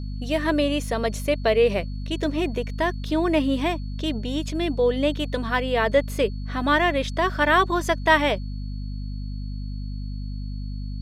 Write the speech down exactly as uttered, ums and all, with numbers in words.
यह मेरी समझ से परे है कि तुम्हें दिखता क्यों नहीं है कि बीच में बोलने की तुम्हारी आदत से हमारा रिश्ता खराब हो सकता है।